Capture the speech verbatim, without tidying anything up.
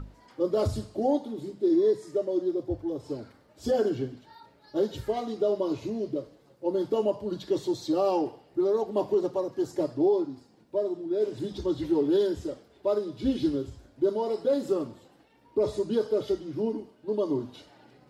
andasse contra os interesses da maioria da população. Sério, gente. A gente fala em dar uma ajuda, aumentar uma política social, melhorar alguma coisa para pescadores, para mulheres vítimas de violência, para indígenas, demora dez anos para subir a taxa de juros numa noite.